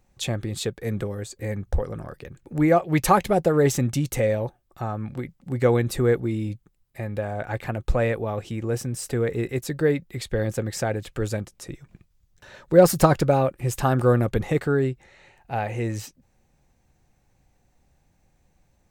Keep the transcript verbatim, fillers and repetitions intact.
Championship indoors in Portland, Oregon. We we talked about the race in detail. Um, we we go into it. We and uh, I kind of play it while he listens to it. it. It's a great experience. I'm excited to present it to you. We also talked about his time growing up in Hickory, uh, his